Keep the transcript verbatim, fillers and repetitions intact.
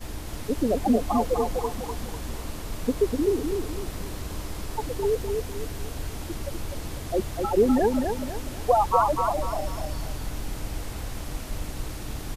This is a cool outfit. This is me. I, I didn't know. Well, I